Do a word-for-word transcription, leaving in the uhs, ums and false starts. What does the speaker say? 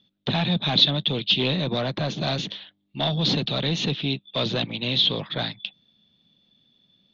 طرح پرچم ترکیه عبارت است از ماه و ستاره سفید با زمینه سرخ رنگ.